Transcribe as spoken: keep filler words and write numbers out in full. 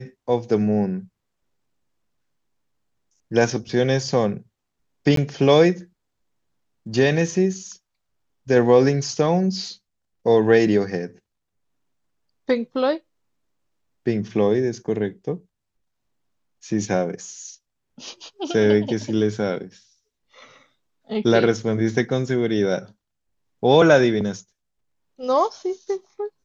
of the Moon. Las opciones son Pink Floyd, Genesis, The Rolling Stones o Radiohead. Pink Floyd. Pink Floyd es correcto. Sí sabes. Se ve que sí le sabes. La Ok. respondiste con seguridad. ¿O la adivinaste? No, sí, Pink Floyd.